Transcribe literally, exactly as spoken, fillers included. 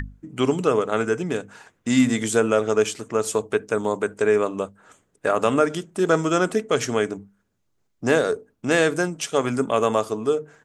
durumu da var. Hani dedim ya, iyiydi, güzeldi arkadaşlıklar, sohbetler, muhabbetler, eyvallah. E adamlar gitti, ben bu dönem tek başımaydım. Ne ne evden çıkabildim adam akıllı,